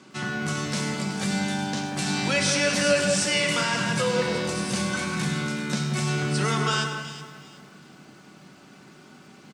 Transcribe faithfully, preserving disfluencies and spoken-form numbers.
Wish you could see my thoughts through my